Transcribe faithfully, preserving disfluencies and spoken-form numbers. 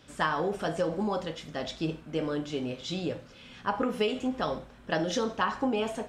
ou fazer alguma outra atividade que demande de energia, aproveita então para no jantar comer essa